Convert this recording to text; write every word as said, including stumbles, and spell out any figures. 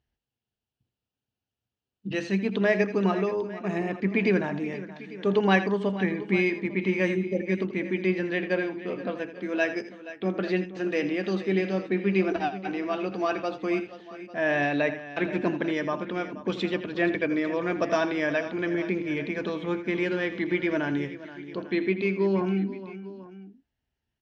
जैसे कि तुम्हें अगर कोई मान लो अ, पीपीटी बनानी है, तो तुम माइक्रोसॉफ्ट पी पीपीटी का यूज़ करके तुम पीपीटी जनरेट कर कर सकती हो। लाइक तुम्हें प्रेज़ेंटेशन देनी है, तो उसके लिए तुम्हें पीपीटी बनानी है। मान लो तुम्हारे पास कोई अ, लाइक की कंपनी है, वहाँ पे तुम्हें कुछ चीज़ें प्रेज़ेंट करनी है, वो उन्हें बतानी है। लाइक तुमने मीटिंग की है, ठीक है? तो उसके लिए तुम्हें एक पीपीटी बनानी है। तो पीपीटी को हम